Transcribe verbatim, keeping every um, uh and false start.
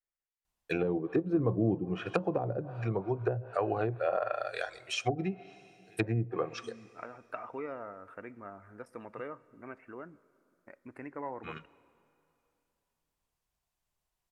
لو بتبذل مجهود ومش هتاخد على قد المجهود ده أو هيبقى يعني مش مجدي، هي دي بتبقى المشكلة. امم انا حتى اخويا خريج مع هندسه المطريه جامعه حلوان، ميكانيكا باور برضه. إمم.